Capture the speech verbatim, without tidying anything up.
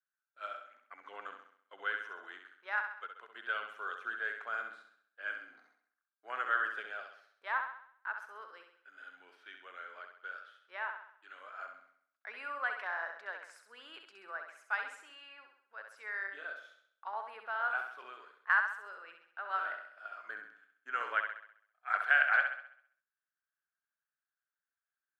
Uh, I'm going away for a week. Yeah. But put me down for a three-day cleanse and one of everything else. Yeah, absolutely. And then we'll see what I like best. Yeah. You know, I'm... Are you like a, do you like sweet? Do you like spicy? What's your... Yes. All the above? Absolutely. Absolutely. I love uh, it. Uh, I mean, you know, like, I've had... I,